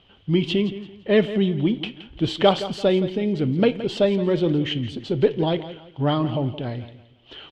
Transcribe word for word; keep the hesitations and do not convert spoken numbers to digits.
meeting every week, discuss the same things and make the same resolutions. It's a bit like Groundhog Day.